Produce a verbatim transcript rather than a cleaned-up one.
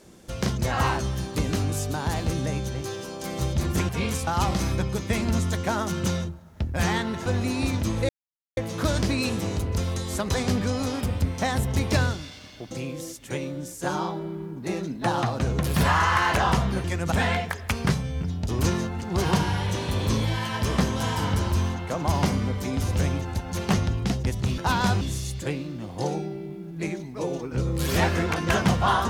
I've been smiling lately, thinking of the good things to come, and believe it could be something good has begun. Oh, peace train sounding louder. Ride on, looking about. Ooh, ooh. Come on, the peace train. It's the peace train, holy roller. Everyone jump upon